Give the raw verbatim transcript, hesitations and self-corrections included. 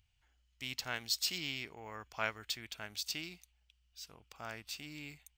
b times t, or pi over two times t. So pi t